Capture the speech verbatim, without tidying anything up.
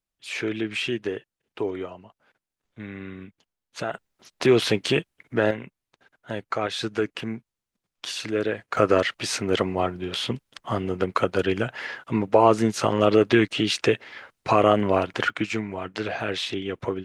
şöyle bir şey de doğuyor ama. Hmm, sen diyorsun ki ben hani karşıdaki kişilere kadar bir sınırım var diyorsun anladığım kadarıyla. Ama bazı insanlar da diyor ki işte paran vardır, gücün vardır, her şeyi yapabilir.